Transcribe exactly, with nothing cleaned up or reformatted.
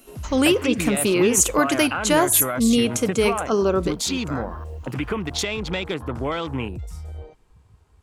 completely confused, or do they just need to dig a little bit deeper? And to become the change makers the world needs.